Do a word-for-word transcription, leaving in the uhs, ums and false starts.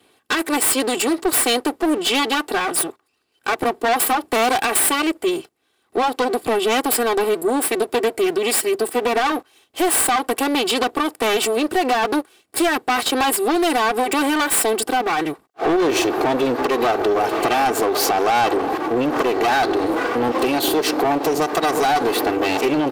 acrescido de um por cento por dia de atraso. A proposta altera a C L T. O autor do projeto, o senador Regufe, do P D T do Distrito Federal, ressalta que a medida protege o empregado, que é a parte mais vulnerável de uma relação de trabalho. Hoje, quando o empregador atrasa o salário, o empregado não tem as suas contas atrasadas também. Ele não